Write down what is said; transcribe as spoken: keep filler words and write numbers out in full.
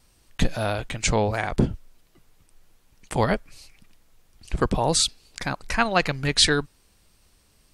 uh, control app for it, for Pulse. Kind of, kind of like a mixer,